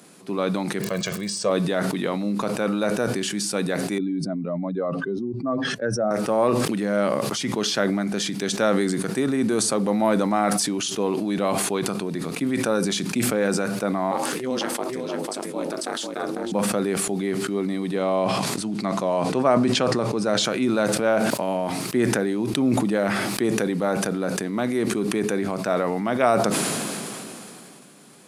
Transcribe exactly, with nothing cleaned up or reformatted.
tulajdonképpen csak visszaadják ugye a munkaterületet, és visszaadják téli üzemre a Magyar Közútnak. Ezáltal ugye a sikosságmentesítést elvégzik a téli időszakban, majd a márciustól újra folytatódik a kivitelezés. Itt kifejezetten a József Attila utca folytatásba felé fog épülni ugye az útnak a további csatlakozása, illetve a Péteri útunk, ugye Péteri belterületén megépült, Péteri határában megálltak.